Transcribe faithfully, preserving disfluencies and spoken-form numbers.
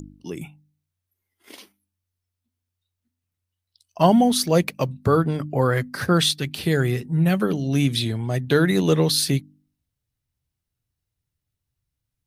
Almost like a burden or a curse to carry, it never leaves you. My dirty little secret.